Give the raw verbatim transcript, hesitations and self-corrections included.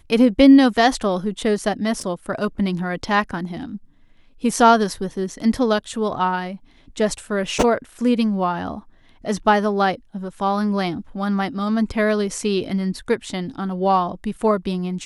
It had been no Vestal who chose that missile for opening her attack on him. He saw this with his intellectual eye, just for a short, fleeting while, as by the light of a falling lamp one might momentarily see an inscription on a wall before being